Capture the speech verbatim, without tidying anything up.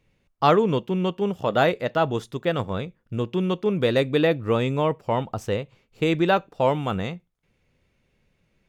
আৰু নতুন নতুন সদায় এটা বস্তুকে নহয় নতুন নতুন বেলেগ বেলেগ ড্ৰয়িঙৰ ফৰ্ম আছে সেইবিলাক ফৰ্ম মানে